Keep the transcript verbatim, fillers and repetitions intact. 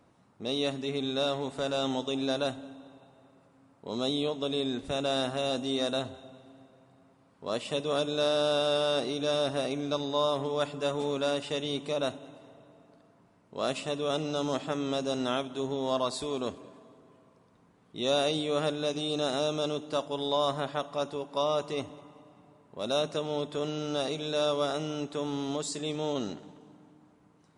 من يهده الله فلا مضل له ومن يضلل فلا هادي له، وأشهد أن لا إله إلا الله وحده لا شريك له، وأشهد أن محمدًا عبده ورسوله. يا أيها الذين آمنوا اتقوا الله حق تقاته ولا تموتن إلا وأنتم مسلمون.